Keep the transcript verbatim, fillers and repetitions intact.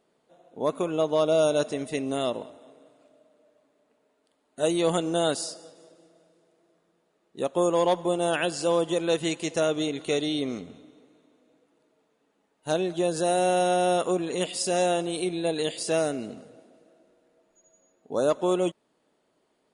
وكل ضلالة في النار. أيها الناس، يقول ربنا عز وجل في كتابه الكريم: هل جزاء الإحسان إلا الإحسان؟ ويقول